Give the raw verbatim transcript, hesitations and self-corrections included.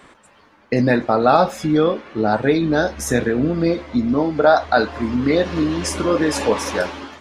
En el palacio, la reina se reúne y nombra al primer ministro de Escocia.